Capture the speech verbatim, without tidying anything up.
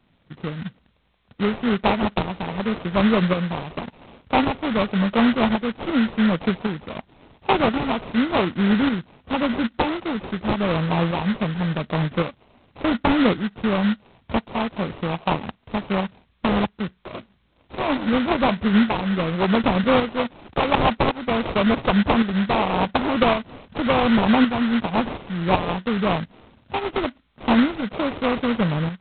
几天，于是该他打扫，他就十分认真打扫；该他负责什么工作，他就尽心的去负责。或者他还行有余力，他就去帮助其他的人来完成他们的工作。所以当有一天他开口说话，他说巴不得。像我们这种平凡人，我们想就会说，哎呀，巴不得神的审判临到啊，巴不得这个马曼将军赶快死啊，对不对？但是这个场子却说出什么呢？